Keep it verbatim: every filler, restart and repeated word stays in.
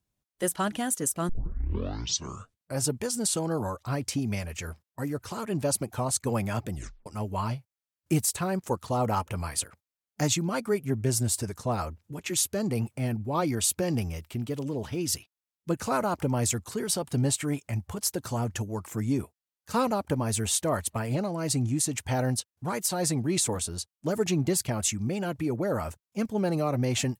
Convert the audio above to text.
This podcast is sponsored. As a business owner or I T manager, are your cloud investment costs going up and you don't know why? It's time for Cloud Optimizer. As you migrate your business to the cloud, what you're spending and why you're spending it can get a little hazy. But Cloud Optimizer clears up the mystery and puts the cloud to work for you. Cloud Optimizer starts by analyzing usage patterns, right-sizing resources, leveraging discounts you may not be aware of, implementing automation,